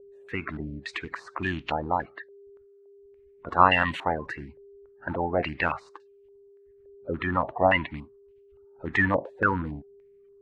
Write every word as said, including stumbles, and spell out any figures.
fig leaves to exclude thy light. But I am frailty, and already dust. O do not grind me, O do not fill me,